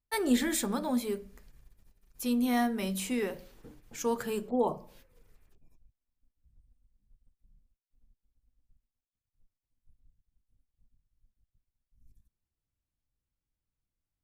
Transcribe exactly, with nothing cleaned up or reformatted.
那你是什么东西今天没去，说可以过？